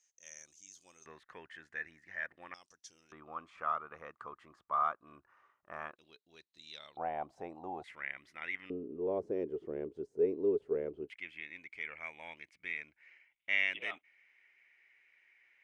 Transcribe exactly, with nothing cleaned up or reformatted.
and he's one of those coaches that he's had one opportunity, one shot at a head coaching spot, and, and with, with the uh, Rams, Saint Louis Rams, not even the Los Angeles Rams, just Saint Louis Rams, which gives you an indicator how long it's been. And yeah. then